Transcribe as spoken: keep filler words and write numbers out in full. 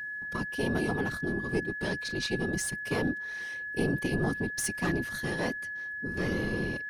פרקים. היום אנחנו עם רבית בפרק שלישי ומסכם עם טעימות מפסיקה נבחרת,